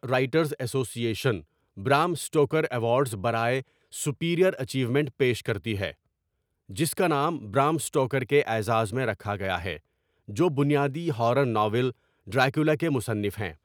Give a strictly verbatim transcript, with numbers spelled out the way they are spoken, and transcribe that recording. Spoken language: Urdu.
رائٹرز ایسوسی ایشن برام سٹوکر ایوارڈز برائے سپیریئر اچیومنٹ پیش کرتی ہے، جس کا نام برام سٹوکر کے اعزاز میں رکھا گیا ہے، جو بنیادی ہارر ناول ڈریکولا کے مصنف ہیں۔